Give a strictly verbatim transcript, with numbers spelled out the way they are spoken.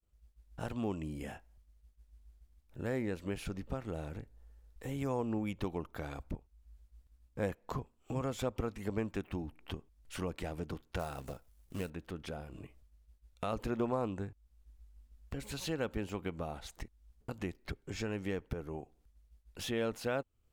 Armonia. Lei ha smesso di parlare e io ho annuito col capo. Ecco, ora sa praticamente tutto sulla chiave d'ottava, mi ha detto Gianni. Altre domande? Per stasera penso che basti, ha detto Geneviève Perrault. Si è alzata